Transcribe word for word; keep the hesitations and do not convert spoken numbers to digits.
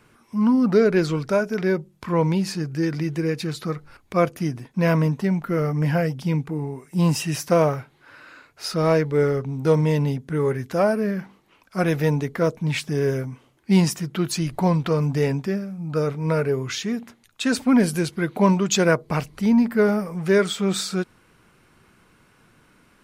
nu dă rezultatele promise de liderii acestor partide. Ne amintim că Mihai Ghimpu insista să aibă domenii prioritare, a revendicat niște instituții contundente, dar n-a reușit. Ce spuneți despre conducerea partinică versus